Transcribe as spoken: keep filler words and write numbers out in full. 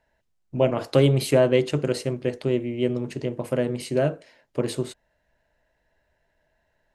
Bueno, estoy en mi ciudad de hecho, pero siempre estuve viviendo mucho tiempo fuera de mi ciudad, por eso